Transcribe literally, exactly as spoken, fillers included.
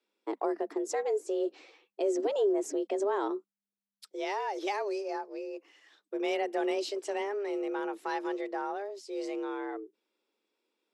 at Orca Conservancy is winning this week as well. Yeah, yeah, we uh, we we made a donation to them in the amount of five hundred dollars using our